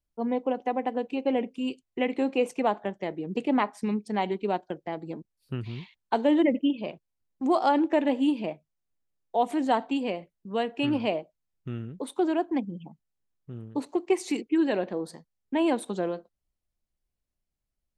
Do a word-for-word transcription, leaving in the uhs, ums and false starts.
तो मेरे को लगता है, बट अगर की अगर लड़की लड़कियों के केस की बात करते हैं अभी हम, ठीक है, मैक्सिमम सिनेरियो की बात करते हैं अभी हम, हम्म अगर जो लड़की है वो अर्न कर रही है, ऑफिस जाती है, वर्किंग हम्म है, हम्म उसको जरूरत नहीं है, हम्म उसको किस चीज क्यों जरूरत है, उसे नहीं है उसको जरूरत।